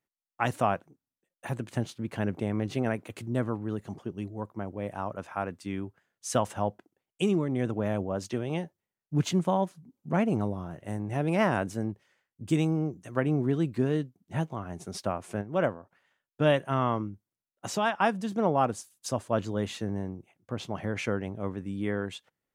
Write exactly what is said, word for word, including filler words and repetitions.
I thought had the potential to be kind of damaging, and I, I could never really completely work my way out of how to do self-help anywhere near the way I was doing it, which involved writing a lot and having ads and getting writing really good headlines and stuff and whatever. But um, so I, I've there's been a lot of self-flagellation and personal hair shirting over the years.